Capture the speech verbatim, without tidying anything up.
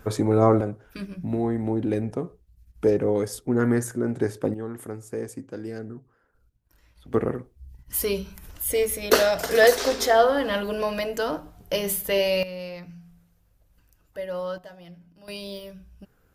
Los simulados hablan Ujú. muy, muy lento, pero es una mezcla entre español, francés, italiano, súper raro. Sí, sí, sí, lo, lo he escuchado en algún momento, este, pero también muy,